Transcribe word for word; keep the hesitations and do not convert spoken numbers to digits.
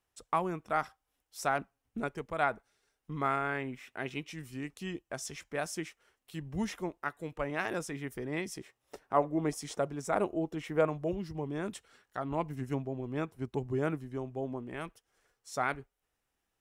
ao entrar, sabe, na temporada. Mas a gente vê que essas peças que buscam acompanhar essas referências, algumas se estabilizaram, outras tiveram bons momentos. Kenobi viveu um bom momento, Vitor Bueno viveu um bom momento, sabe?